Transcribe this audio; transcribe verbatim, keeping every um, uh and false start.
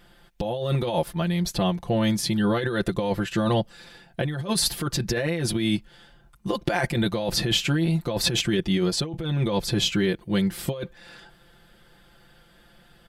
Ball and Golf. My name's Tom Coyne, senior writer at the Golfers Journal, and your host for today as we look back into golf's history, golf's history at the U S Open, golf's history at Winged Foot.